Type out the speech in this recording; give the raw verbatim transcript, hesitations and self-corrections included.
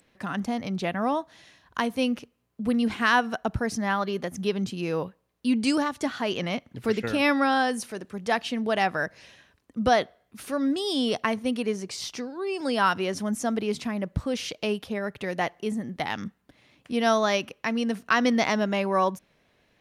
content in general. I think when you have a personality that's given to you, you do have to heighten it for, for the sure. cameras, for the production, whatever. But for me, I think it is extremely obvious when somebody is trying to push a character that isn't them. You know, like, I mean, the, I'm in the M M A world.